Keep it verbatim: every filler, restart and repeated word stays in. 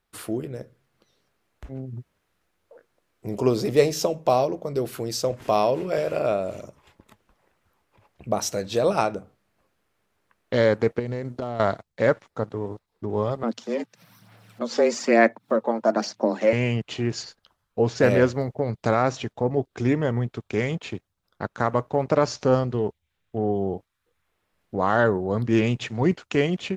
fui, né? Uhum. Inclusive aí em São Paulo, quando eu fui em São Paulo, era bastante gelada. É, dependendo da época do, do ano aqui, não sei se é por conta das correntes ou se é mesmo um contraste, como o clima é muito quente, acaba contrastando o, o ar, o ambiente muito quente